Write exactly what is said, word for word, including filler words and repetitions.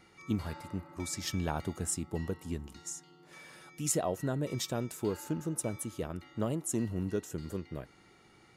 im heutigen russischen Ladoga See bombardieren ließ. Diese Aufnahme entstand vor fünfundzwanzig Jahren, neunzehnhundertfünfundneunzig.